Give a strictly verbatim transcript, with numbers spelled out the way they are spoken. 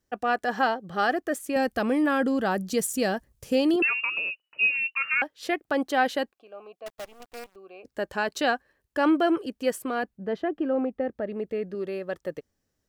जलप्रपातः भारतस्य तमिळुनाडुराज्यस्य थेनीमण्डलस्य षट्पञ्चाशत् किलोमीटर् परिमिते दूरे तथा च कम्बम् इत्यस्मात् दश किलोमीटर् परिमिते दूरे वर्तते।